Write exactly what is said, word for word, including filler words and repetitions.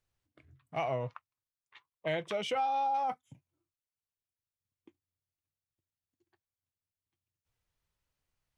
Uh-oh. It's a shark!